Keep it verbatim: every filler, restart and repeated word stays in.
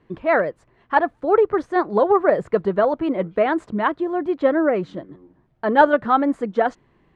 carrots had a forty percent lower risk of developing advanced macular degeneration. Another common suggestion